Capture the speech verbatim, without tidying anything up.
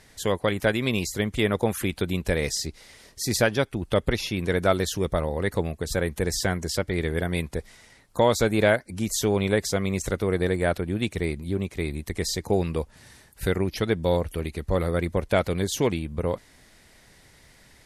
sua qualità di ministro in pieno conflitto di interessi. Si sa già tutto a prescindere dalle sue parole. Comunque sarà interessante sapere veramente cosa dirà Ghizzoni, l'ex amministratore delegato di Unicredit, che secondo Ferruccio De Bortoli, che poi l'aveva riportato nel suo libro,